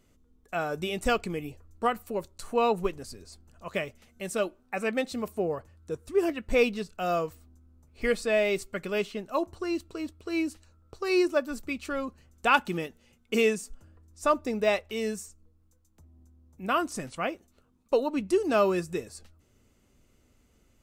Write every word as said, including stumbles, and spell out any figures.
uh, the Intel Committee brought forth twelve witnesses. Okay, and so as I mentioned before, the three hundred pages of hearsay, speculation, oh please, please, please, please let this be true document is something that is nonsense, right? But what we do know is this.